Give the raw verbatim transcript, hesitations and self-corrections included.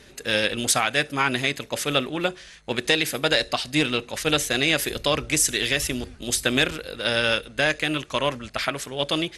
المساعدات مع نهاية القافلة الأولى، وبالتالي فبدأ التحضير للقافلة الثانية في إطار جسر إغاثي مستمر. ده كان القرار بالتحالف الوطني.